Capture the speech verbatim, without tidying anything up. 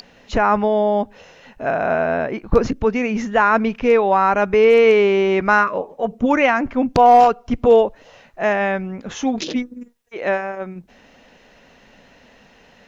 diciamo, eh, si può dire islamiche o arabe, ma oppure anche un po' tipo ehm, sufi, ehm,